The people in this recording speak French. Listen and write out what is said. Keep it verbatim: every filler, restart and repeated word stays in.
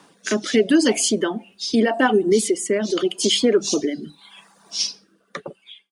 Après deux accidents, il a paru nécessaire de rectifier le problème.